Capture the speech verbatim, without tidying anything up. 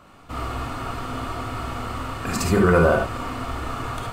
is to get rid of that.